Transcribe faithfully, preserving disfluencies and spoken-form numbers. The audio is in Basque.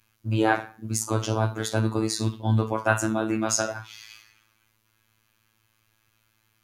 Bihar, bizkotxo bat prestatuko dizut ondo portatzen baldin bazara.